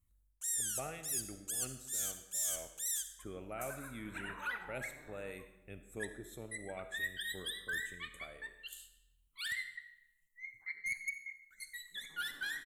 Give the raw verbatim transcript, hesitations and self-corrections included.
combined into one sound file to allow the user to press play and focus on watching for approaching coyotes.